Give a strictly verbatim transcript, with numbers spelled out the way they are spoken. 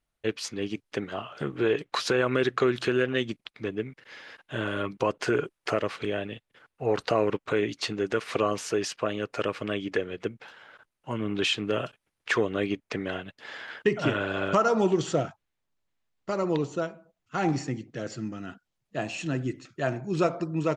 Hepsine gittim ya. Ve Kuzey Amerika ülkelerine gitmedim. Ee, Batı tarafı yani Orta Avrupa içinde de Fransa, İspanya tarafına gidemedim. Onun dışında çoğuna gittim yani. Peki Ee, param olursa, param olursa hangisine git dersin bana? Yani şuna git. Yani uzaklık